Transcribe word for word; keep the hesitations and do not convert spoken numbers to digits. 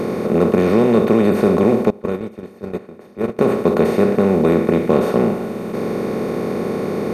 Напряженно трудится группа правительственных экспертов по кассетным боеприпасам.